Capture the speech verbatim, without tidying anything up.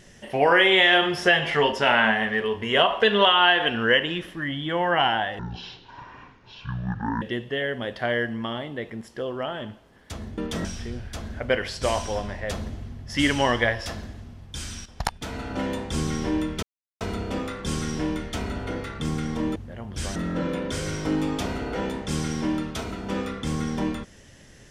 four A M Central Time. It'll be up and live and ready for your eyes. See what I did there? My tired mind, I can still rhyme. I better stop while I'm ahead. See you tomorrow, guys.